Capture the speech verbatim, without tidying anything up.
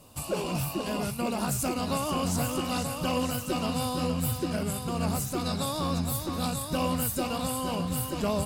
ابن الحسن غاز غدان زنغاز ابن الحسن غاز غدان زنغاز